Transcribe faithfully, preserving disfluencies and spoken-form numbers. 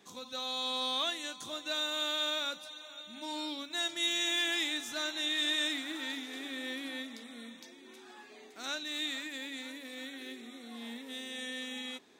خدای خودت مو نمیزنی علی